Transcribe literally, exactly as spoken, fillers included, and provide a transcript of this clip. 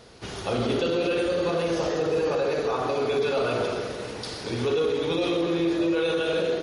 അപ്പൊ യുദ്ധത്തൊഴിലാളികൾ എന്ന് പറഞ്ഞ ഈ സമൂഹത്തിന് വളരെ പ്രാന്തവൽക്കരിച്ചതാണ്. ഇരുപത് ഇരുപത്